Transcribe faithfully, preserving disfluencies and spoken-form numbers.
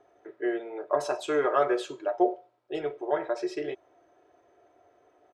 une ossature en dessous de la peau et nous pouvons effacer ces lignes.